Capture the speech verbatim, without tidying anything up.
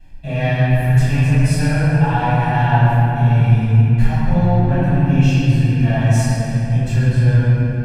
And for today's episode, I have a couple recommendations for you guys in terms of